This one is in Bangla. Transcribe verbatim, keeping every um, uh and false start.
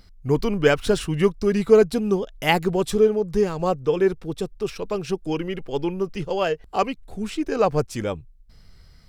নতুন ব্যবসার সুযোগ তৈরি করার জন্য এক বছরের মধ্যে আমার দলের পঁচাত্তর শতাংশ কর্মীর পদোন্নতি হওয়ায় আমি খুশিতে লাফাচ্ছিলাম।